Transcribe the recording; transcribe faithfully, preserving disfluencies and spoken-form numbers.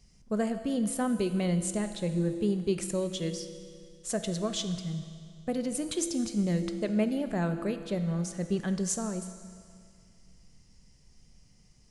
Well, there have been some big men in stature who have been big soldiers, such as Washington, but it is interesting to note that many of our great generals have been undersized.